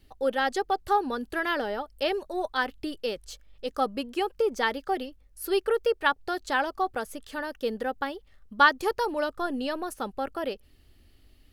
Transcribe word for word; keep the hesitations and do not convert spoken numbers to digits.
ଓ ରାଜପଥ ମନ୍ତ୍ରଣାଳୟ ଏମ୍.ଓ.ଆର୍.ଟି.ଏଚ୍. ଏକ ବିଜ୍ଞପ୍ତି ଜାରି କରି ସ୍ୱୀକୃତିପ୍ରାପ୍ତ ଚାଳକ ପ୍ରଶିକ୍ଷଣ କେନ୍ଦ୍ର ପାଇଁ ବାଧ୍ୟତାମୂଳକ ନିୟମ ସମ୍ପର୍କରେ